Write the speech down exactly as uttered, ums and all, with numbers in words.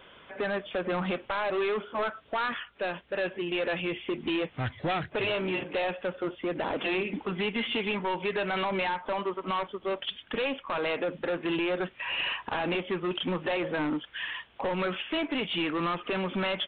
apenas de fazer um reparo, eu sou a quarta brasileira a receber prêmio desta sociedade. Eu, inclusive, estive envolvida na nomeação dos nossos outros três colegas brasileiros ah, nesses últimos dez anos. Como eu sempre digo, nós temos médicos